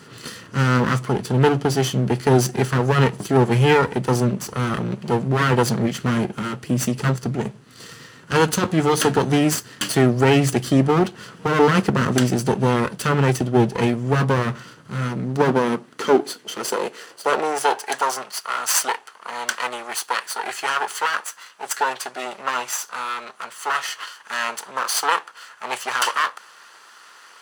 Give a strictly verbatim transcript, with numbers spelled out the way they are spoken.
Uh, I've put it to the middle position because if I run it through over here, it doesn't, um, the wire doesn't reach my uh, P C comfortably. At the top you've also got these to raise the keyboard. What I like about these is that they're terminated with a rubber um, rubber coat, shall I say. So that means that it doesn't uh, slip in any respect. So if you have it flat, it's going to be nice um, and flush and not slip. And if you have it up,